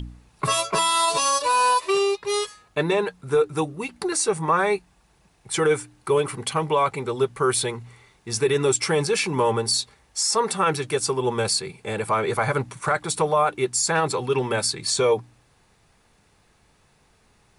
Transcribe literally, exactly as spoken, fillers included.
And then the, the weakness of my sort of going from tongue blocking to lip pursing is that in those transition moments, sometimes it gets a little messy. And if I, if I haven't practiced a lot, it sounds a little messy. So